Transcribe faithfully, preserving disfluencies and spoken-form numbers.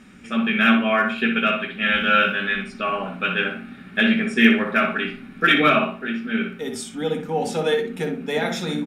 something that large, ship it up to Canada, and then install it. But uh, as you can see, it worked out pretty pretty well, pretty smooth. It's really cool. So they can they actually